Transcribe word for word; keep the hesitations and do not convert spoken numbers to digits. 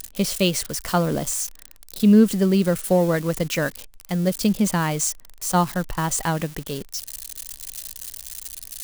His face was colorless. He moved the lever forward with a jerk, and lifting his eyes, saw her pass out of the gate.